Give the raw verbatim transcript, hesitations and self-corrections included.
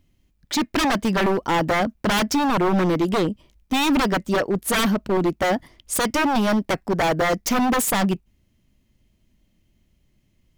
ಕ್ಷಿಪ್ರಮತಿಗಳೂ ಆದ ಪ್ರಾಚೀನ ರೋಮನರಿಗೆ ತೀವ್ರಗತಿಯ ಉತ್ಸಾಹಪೂರಿತ ಸ್ಯಾಟರ್ನಿಯನ್ ತಕ್ಕುದಾದ ಛಂದಸ್ಸಾಗಿತ್ತು.